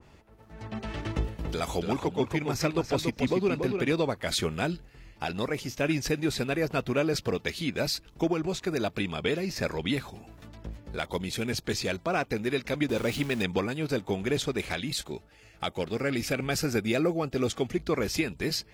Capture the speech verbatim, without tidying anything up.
Tlajomulco confirma saldo positivo durante el periodo vacacional al no registrar incendios en áreas naturales protegidas como el Bosque de la Primavera y Cerro Viejo. La Comisión Especial para atender el cambio de régimen en Bolaños del Congreso de Jalisco acordó realizar mesas de diálogo ante los conflictos recientes